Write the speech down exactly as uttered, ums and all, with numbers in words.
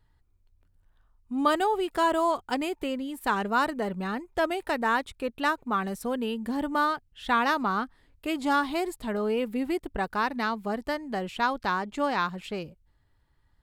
મનોવિકારો અને તેની સારવાર દરમિયાન તમે કદાચ કેટલાક માણસોને ઘરમાં, શાળામાં કે જાહેર સ્થળોએ વિવિધ પ્રકારના વર્તન દર્શાવતા જોયા હશે.